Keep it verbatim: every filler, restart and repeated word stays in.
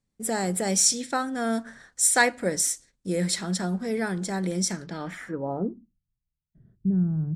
在在西方呢 ，Cyprus 也常常会让人家联想到死亡。那